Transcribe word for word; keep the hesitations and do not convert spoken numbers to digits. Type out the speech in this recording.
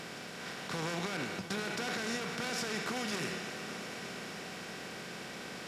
Kwa sababu gani? Tunataka hiyo pesa ikuje